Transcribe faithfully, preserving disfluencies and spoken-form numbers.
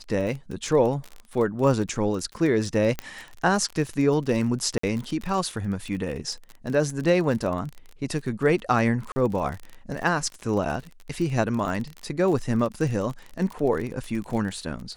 day, the troll, for it was a troll as clear as day, asked if the old dame would stay and keep house for him a few days, and as the day went on, he took a great iron crowbar, and asked the lad if he had a mind to go with him up the hill and quarry a few cornerstones.